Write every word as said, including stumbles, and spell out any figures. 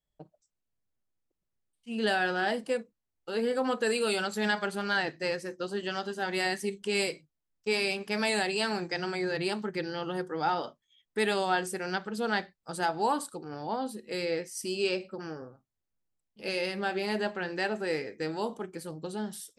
Sí, la verdad es que, es que como te digo, yo no soy una persona de test, entonces yo no te sabría decir que, que en qué me ayudarían o en qué no me ayudarían porque no los he probado. Pero al ser una persona, o sea, vos como vos, eh, sí es como, eh, más bien es de aprender de, de vos porque son cosas